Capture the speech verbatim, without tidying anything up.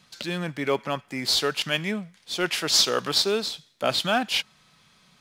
doing would be to open up the search menu, search for services, best match.